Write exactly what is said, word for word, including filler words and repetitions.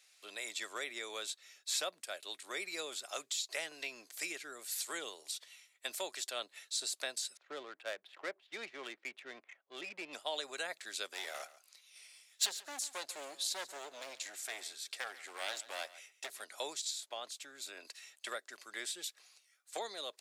An Age of Radio was subtitled Radio's Outstanding Theater of Thrills and focused on suspense thriller-type scripts, usually featuring leading Hollywood actors of the era. Suspense went through several major phases, characterized by different hosts, sponsors, and director-producers. Formula